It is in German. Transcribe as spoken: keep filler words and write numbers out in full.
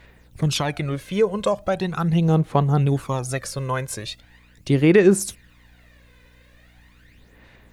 von Schalke null vier und auch bei den Anhängern von Hannover sechsundneunzig. Die Rede ist